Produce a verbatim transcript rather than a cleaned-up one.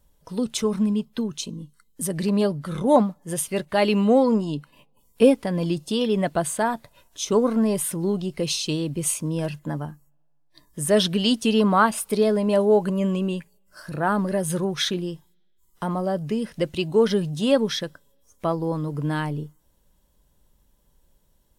Кло черными тучами. Загремел гром, засверкали молнии. Это налетели на посад черные слуги Кощея Бессмертного. Зажгли терема стрелами огненными, храмы разрушили, а молодых да пригожих девушек в полон угнали.